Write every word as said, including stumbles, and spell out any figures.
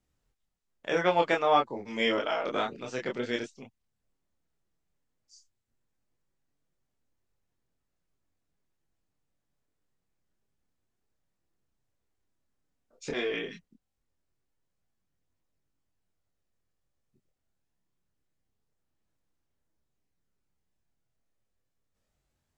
Es como que no va conmigo, la verdad. No sé qué prefieres tú. Sí,